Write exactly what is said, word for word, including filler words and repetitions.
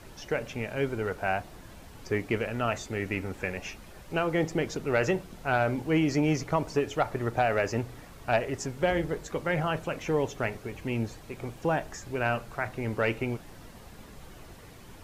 stretching it over the repair to give it a nice, smooth, even finish. Now we're going to mix up the resin. Um, we're using Easy Composites Rapid Repair Resin. Uh, it's, a very, it's got very high flexural strength, which means it can flex without cracking and breaking.